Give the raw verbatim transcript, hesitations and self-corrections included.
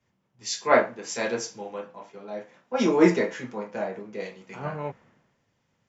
describe the saddest moment of your life why you always get three pointer I don't get anything I don't know